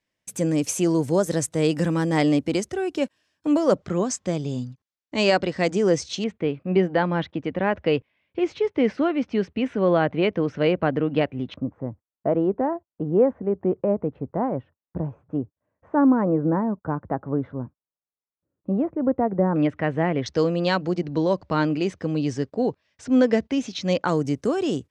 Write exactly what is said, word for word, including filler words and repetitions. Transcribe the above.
В силу возраста и гормональной перестройки было просто лень. Я приходила с чистой, без домашки тетрадкой и с чистой совестью списывала ответы у своей подруги-отличницы. «Рита, если ты это читаешь, прости, сама не знаю, как так вышло». Если бы тогда мне сказали, что у меня будет блог по английскому языку с многотысячной аудиторией,